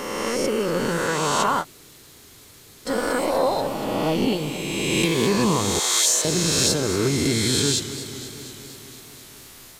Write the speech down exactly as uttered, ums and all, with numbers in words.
seventy percent of Lincoln users